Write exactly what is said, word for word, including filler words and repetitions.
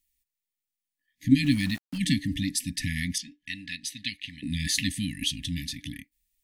Komodo Edit auto-completes the tags and indents the document nicely for us automatically.